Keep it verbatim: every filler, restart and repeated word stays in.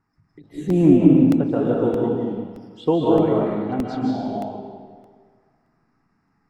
It seemed such a little room, so bright and small.